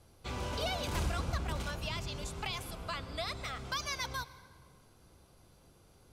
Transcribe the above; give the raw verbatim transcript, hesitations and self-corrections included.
E aí, tá pronta pra uma viagem no Expresso Banana? Banana Boat!